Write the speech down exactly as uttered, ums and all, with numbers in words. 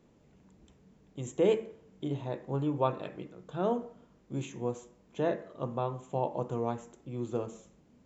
instead it had only one admin account which was shared among four authorised users